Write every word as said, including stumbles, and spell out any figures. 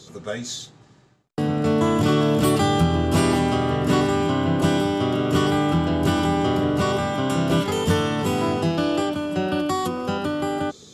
the bass.